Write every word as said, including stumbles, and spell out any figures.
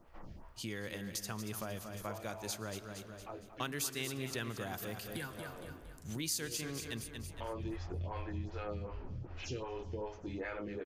here and tell me if I've, if I've got this right. Understanding your demographic, yeah, yeah, yeah. researching and, and on these on these uh, shows, both the animated